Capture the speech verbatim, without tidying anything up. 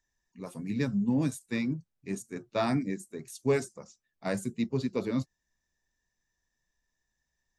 las familias no estén este, tan este, expuestas a este tipo de situaciones.